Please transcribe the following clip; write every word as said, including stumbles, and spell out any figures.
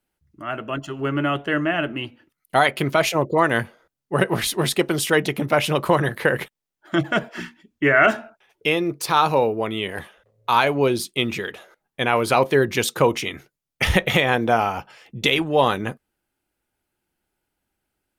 I had a bunch of women out there mad at me. All right, confessional corner. We're we're, we're skipping straight to confessional corner, Kirk. Yeah. In Tahoe one year, I was injured and I was out there just coaching. And uh, day one,